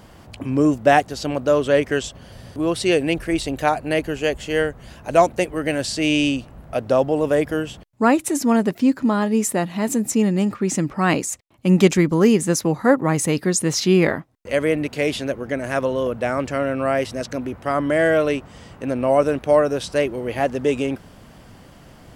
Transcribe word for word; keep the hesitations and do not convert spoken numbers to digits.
move back to some of those acres. We'll see an increase in cotton acres next year. I don't think we're going to see a double of acres. Rice is one of the few commodities that hasn't seen an increase in price, and Guidry believes this will hurt rice acres this year. Every indication that we're going to have a little downturn in rice, and that's going to be primarily in the northern part of the state where we had the big increase.